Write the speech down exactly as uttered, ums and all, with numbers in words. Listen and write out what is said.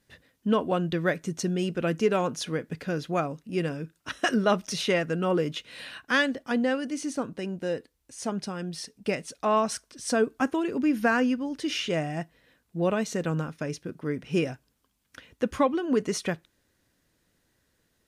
not one directed to me, but I did answer it because, well, you know, I love to share the knowledge. And I know this is something that sometimes gets asked, so I thought it would be valuable to share what I said on that Facebook group here. The problem with this strep